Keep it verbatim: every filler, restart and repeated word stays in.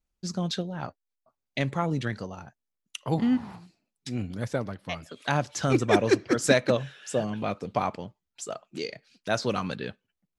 just gonna chill out and probably drink a lot. Oh, mm. Mm, that sounds like fun. I have tons of bottles of Prosecco, so I'm about to pop them. So yeah, that's what I'm gonna do.